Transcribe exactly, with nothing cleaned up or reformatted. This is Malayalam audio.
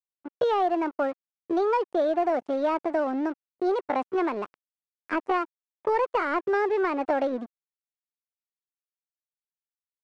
കുട്ടിയായിരുന്നപ്പോൾ നിങ്ങൾ ചെയ്തതോ ചെയ്യാത്തതോ ഒന്നും ഇനി പ്രശ്നമല്ല. അച്ഛാ, കുറച്ച് ആത്മാഭിമാനത്തോടെ ഇരിക്കും.